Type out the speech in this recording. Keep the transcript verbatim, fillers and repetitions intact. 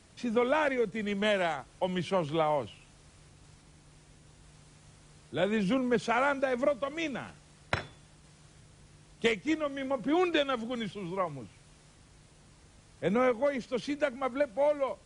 δολάριο την ημέρα ο μισός λαός. Δηλαδή ζουν με σαράντα ευρώ το μήνα. Και εκεί νομιμοποιούνται να βγουν στους δρόμους. Ενώ εγώ στο Σύνταγμα βλέπω όλο